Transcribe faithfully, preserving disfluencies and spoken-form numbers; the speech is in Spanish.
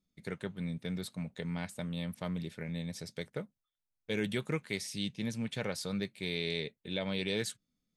Y creo que pues, Nintendo es como que más también family friendly en ese aspecto. Pero yo creo que sí, tienes mucha razón de que la mayoría de